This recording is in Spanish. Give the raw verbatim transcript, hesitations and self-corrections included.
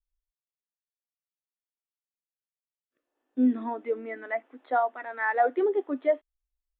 No, Dios mío, no la he escuchado para nada. La última que escuché